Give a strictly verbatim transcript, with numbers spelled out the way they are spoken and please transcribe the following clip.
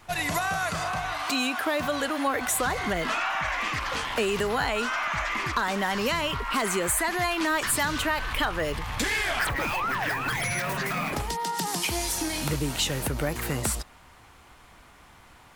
Do you crave a little more excitement? Either way, I ninety-eight has your Saturday night soundtrack covered. The Big Show for breakfast.